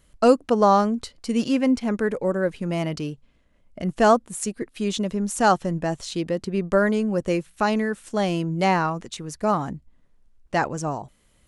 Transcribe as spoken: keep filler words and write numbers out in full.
Oak belonged to the even-tempered order of humanity, and felt the secret fusion of himself in Bathsheba to be burning with a finer flame now that she was gone. That was all.